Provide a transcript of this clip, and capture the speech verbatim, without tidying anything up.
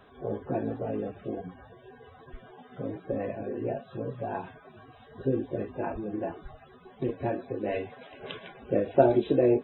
โอกาณบายภูมิตั้งแต่อริยโสดาขึ้นไปตามลำดับที่ท่านแสดงแต่การแสดง